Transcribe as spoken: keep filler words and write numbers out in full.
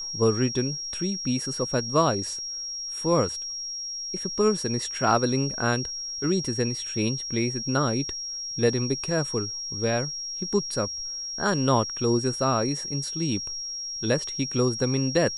were written three pieces of advice. First, if a person is traveling and reaches any strange place at night, let him be careful where he puts up and not close his eyes in sleep, lest he close them in death.